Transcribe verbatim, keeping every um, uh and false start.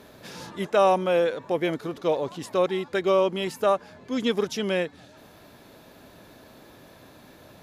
I tam powiem krótko o historii tego miejsca. Później wrócimy